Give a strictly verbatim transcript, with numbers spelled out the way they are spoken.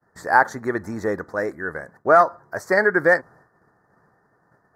to actually give a D J to play at your event? Well, a standard event